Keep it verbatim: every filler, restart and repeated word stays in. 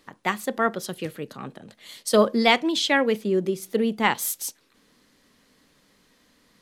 That's the purpose of your free content. So let me share with you these three tests.